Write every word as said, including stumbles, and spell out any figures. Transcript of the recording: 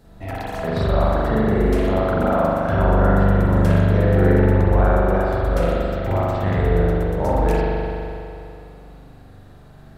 It's an opportunity to talk about how we're actually going to get rid of the Wild West of blockchain and all this.